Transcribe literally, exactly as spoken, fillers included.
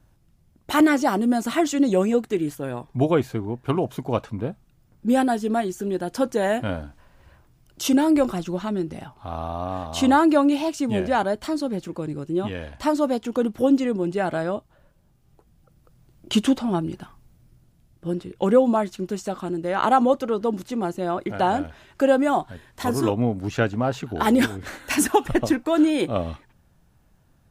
반하지 않으면서 할 수 있는 영역들이 있어요. 뭐가 있어요? 그거? 별로 없을 것 같은데? 미안하지만 있습니다. 첫째, 네. 친환경 가지고 하면 돼요. 아. 친환경이 핵심이 뭔지 예. 알아요? 탄소 배출권이거든요. 예. 탄소 배출권이 본질이 뭔지 알아요? 기초통화입니다. 뭔지 어려운 말 지금부터 시작하는데요. 알아 못 들어도 묻지 마세요. 일단 네, 네. 그러면 아니, 탄소 너무 무시하지 마시고 아니요. 탄소 배출권이 어.